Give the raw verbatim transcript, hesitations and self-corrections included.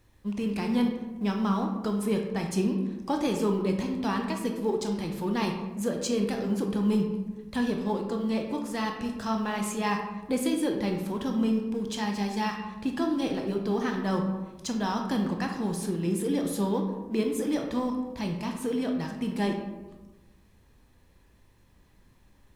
Thông tin cá nhân, nhóm máu, công việc, tài chính có thể dùng để thanh toán các dịch vụ trong thành phố này dựa trên các ứng dụng thông minh. Theo Hiệp hội Công nghệ Quốc gia Picom Malaysia, để xây dựng thành phố thông minh Putrajaya thì công nghệ là yếu tố hàng đầu. Trong đó cần có các hồ xử lý dữ liệu số, biến dữ liệu thô thành các dữ liệu đáng tin cậy.